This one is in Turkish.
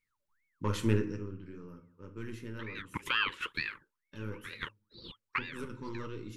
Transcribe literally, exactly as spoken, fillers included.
Baş melekleri öldürüyorlar. Böyle şeyler var. Evet. Çok güzel konuları